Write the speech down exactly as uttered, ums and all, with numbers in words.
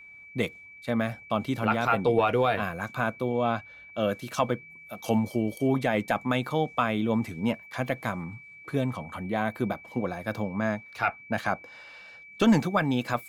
เด็กใช่ไหมตอนที่ทอนย่าเป็นตัวด้วยอ่าลักพาตัวเอ่อที่เข้าไปข่มขู่ครูใหญ่จับไมเคิลไปรวมถึงเนี่ยฆาตกรรมเพื่อนของทอนย่าคือแบบโหดร้ายกระทงมากนะครับจนถึงทุกวันนี้ครับ